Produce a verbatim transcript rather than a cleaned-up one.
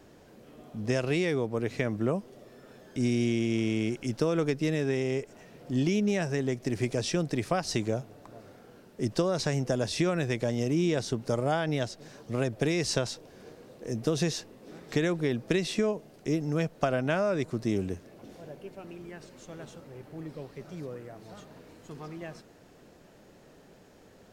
de riego, por ejemplo, y, y todo lo que tiene de líneas de electrificación trifásica y todas esas instalaciones de cañerías subterráneas, represas. Entonces creo que el precio eh, no es para nada discutible. ¿Para qué familias son las de público objetivo, digamos? ¿Son familias